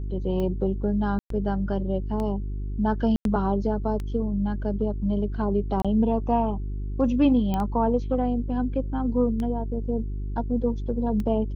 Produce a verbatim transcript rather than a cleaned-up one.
अरे! बिल्कुल नाक पे दम कर रखा है। ना कहीं बाहर जा पाती हूँ, ना कभी अपने लिए खाली टाइम रहता है, कुछ भी नहीं है और कॉलेज के टाइम पे हम कितना घूमने जाते थे, अपने दोस्तों के साथ बैठ